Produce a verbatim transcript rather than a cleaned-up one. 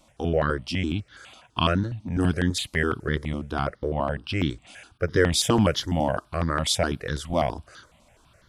org, on northern spirit radio dot org. But there's so much more on our site as well.